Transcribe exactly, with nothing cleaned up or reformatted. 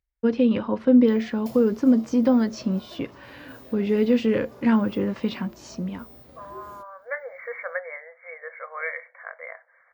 多天以后分别的时候会有这么激动的情绪，我觉得就是让我觉得非常奇妙。